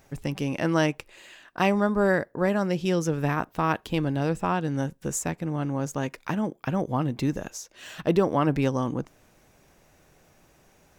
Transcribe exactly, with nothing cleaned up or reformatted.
thinking. And like, I remember right on the heels of that thought came another thought. And the, the second one was like, I don't, I don't want to do this. I don't want to be alone with